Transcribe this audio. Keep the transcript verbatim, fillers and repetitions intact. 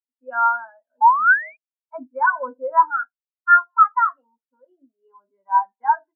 有感觉，哎，只要我觉得哈，他画大饼可以，我觉得只要是